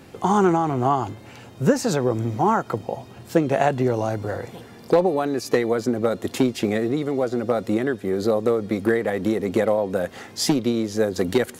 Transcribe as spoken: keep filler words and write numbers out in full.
On and on and on. This is a remarkable thing to add to your library. Global Oneness Day wasn't about the teaching. It even wasn't about the interviews, although it'd be a great idea to get all the C Ds as a gift